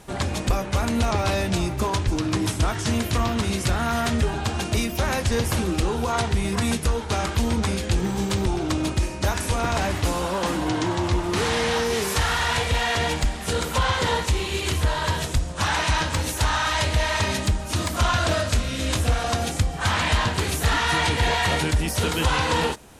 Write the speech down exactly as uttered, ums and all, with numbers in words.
Bàbá ńlá ẹnìkan kò lè snatch me from his hand. Ìfẹ́ Jésù ló wá mi rí tó gbà kú mi kú. That's why I follow. Decided to follow Jesus. I have decided to follow Jesus. I have decided to follow.